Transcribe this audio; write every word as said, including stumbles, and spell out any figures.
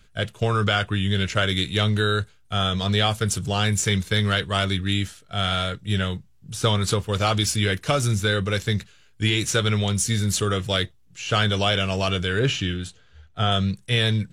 At cornerback, were you going to try to get younger? Um, on the offensive line, same thing, right? Riley Reiff, uh, you know, so on and so forth. Obviously, you had Cousins there, but I think the eight seven and one season sort of like shined a light on a lot of their issues. Um, and